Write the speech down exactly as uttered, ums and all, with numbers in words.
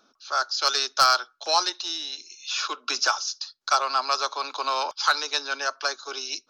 Actually তার quality should be just. কারণ আমরা যখন কোনো ফান্ডিং এর জন্য অ্যাপ্লাই করি